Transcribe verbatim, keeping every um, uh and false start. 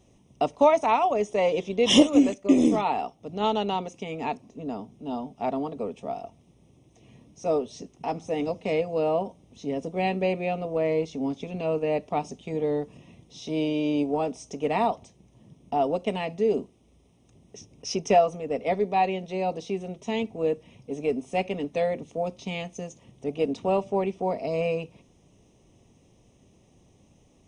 Of course, I always say, if you didn't do it, let's go to trial. But no, no, no, Miz King, I, you know, no, I don't want to go to trial. So she, I'm saying, okay, well, she has a grandbaby on the way. She wants you to know that, prosecutor. She wants to get out. Uh, what can I do? She tells me that everybody in jail that she's in the tank with is getting second and third and fourth chances. They're getting twelve forty-four A.